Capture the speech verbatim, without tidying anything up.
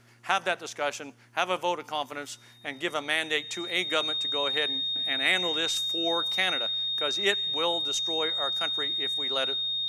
have that discussion, have a vote of confidence, and give a mandate to a government to go ahead and, and handle this for Canada, because it will destroy our country if we let it